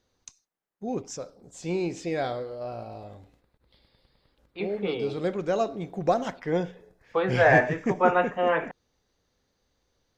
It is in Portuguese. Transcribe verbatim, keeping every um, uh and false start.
Putz, sim, sim, a, a... Oh, meu Deus, Enfim, eu lembro dela em Kubanacan. pois é, de Kubanacan